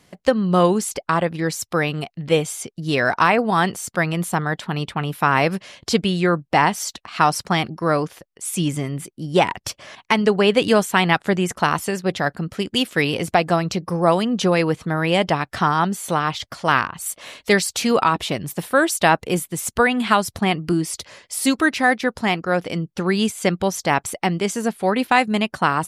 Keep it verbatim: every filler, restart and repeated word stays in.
the most out of your spring this year. I want spring and summer twenty twenty-five to be your best houseplant growth seasons yet. And the way that you'll sign up for these classes, which are completely free, is by going to growingjoywithmaria.com slash class. There's two options. The first up is the Spring Houseplant Boost. Supercharge your plant growth in three simple steps. And this is a forty-five minute class